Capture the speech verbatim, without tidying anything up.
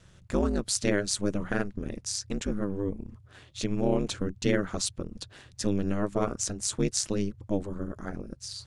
Going upstairs with her handmaids into her room, she mourned her dear husband till Minerva sent sweet sleep over her eyelids.